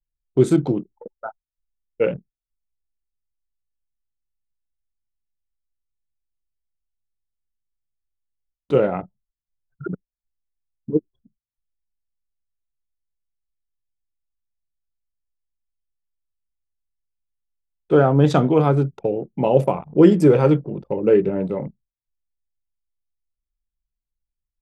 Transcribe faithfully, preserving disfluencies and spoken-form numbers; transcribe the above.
不是骨头大。对，对啊，对啊，没想过它是头毛发，我一直以为它是骨头类的那种。